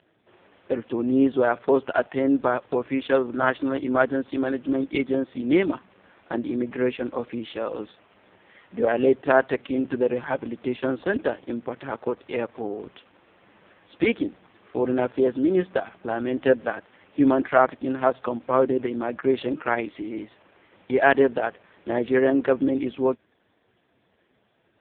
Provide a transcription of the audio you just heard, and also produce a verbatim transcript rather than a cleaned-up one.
returnees were first attended by officials of National Emergency Management Agency (NEMA) and immigration officials. They were later taken to the rehabilitation center in Port Harcourt Airport. Speaking, Foreign Affairs Minister lamented that human trafficking has compounded the immigration crisis. He added that Nigerian government is working